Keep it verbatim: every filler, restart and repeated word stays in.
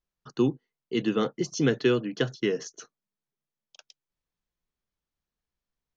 et devint estimateur du quartier Est.